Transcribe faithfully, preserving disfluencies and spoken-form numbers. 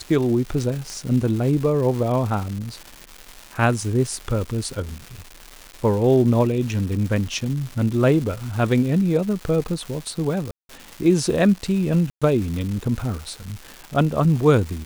skill we possess, and the labour of our hands, has this purpose only. For all knowledge and invention, and labour, having any other purpose whatsoever, is empty and vain in comparison, and unworthy